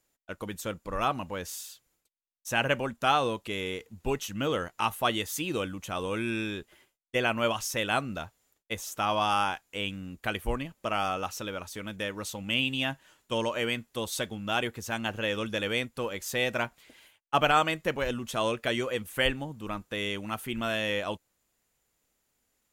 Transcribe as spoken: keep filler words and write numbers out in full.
al comienzo del programa, pues se ha reportado que Butch Miller ha fallecido. El luchador de la Nueva Zelanda estaba en California para las celebraciones de WrestleMania, todos los eventos secundarios que sean alrededor del evento, etcétera. Aparentemente, pues el luchador cayó enfermo durante una firma de